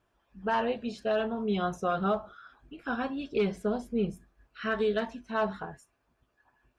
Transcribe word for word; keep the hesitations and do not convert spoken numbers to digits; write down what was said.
برای بیشتر ما میانسال‌ها این فقط یک احساس نیست، حقیقتی تلخ است.